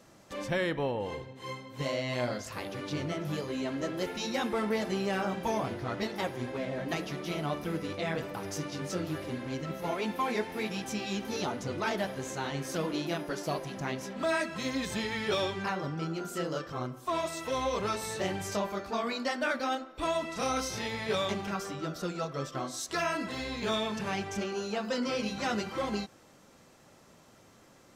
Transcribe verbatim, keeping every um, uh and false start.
Table. There's hydrogen and helium, then lithium, beryllium, boron, carbon everywhere, nitrogen all through the air with oxygen so you can breathe, and fluorine for your pretty teeth, neon to light up the sign, sodium for salty times, magnesium, aluminium, silicon, phosphorus, then sulfur, chlorine, and argon, potassium, and calcium so you'll grow strong, scandium, titanium, vanadium, and chromium.